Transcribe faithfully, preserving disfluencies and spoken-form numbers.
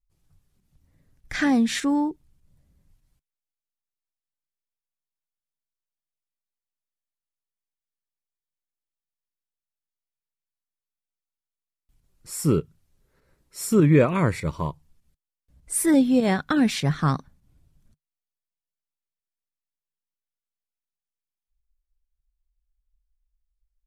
看书，四，四月二十号。四月二十号。